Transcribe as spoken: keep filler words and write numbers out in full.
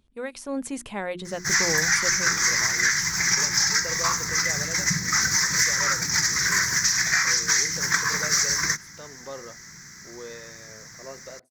Your Excellency's carriage is at the door, said he.